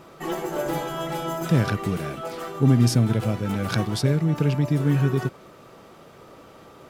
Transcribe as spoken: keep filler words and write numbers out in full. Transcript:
Terra Pura, uma emissão gravada na Rádio Zero e transmitida em rede